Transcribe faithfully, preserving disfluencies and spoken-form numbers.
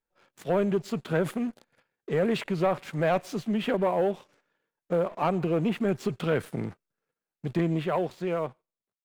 Freunde zu treffen. Ehrlich gesagt schmerzt es mich aber auch, äh, andere nicht mehr zu treffen, mit denen ich auch sehr